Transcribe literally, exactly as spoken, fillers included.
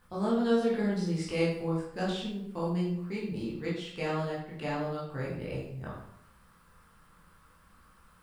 Eleven other Guernseys gave forth gushing, foaming, creamy, rich gallon after gallon of gravy. Yum.